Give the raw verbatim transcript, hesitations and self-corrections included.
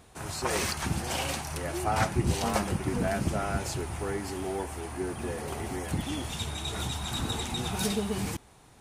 We're saved. We have five people lined up to be baptized, so praise the Lord for a good day. Amen.